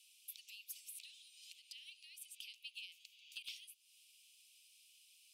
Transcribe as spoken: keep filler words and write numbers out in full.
The beeps have stopped. The diagnosis can begin. It has...